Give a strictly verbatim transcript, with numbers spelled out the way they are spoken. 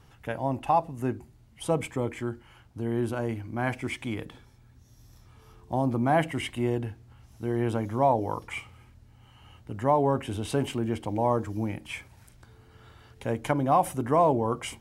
Okay, on top of the substructure, there is a master skid. On the master skid, there is a drawworks. The drawworks is essentially just a large winch. Okay, coming off of the drawworks,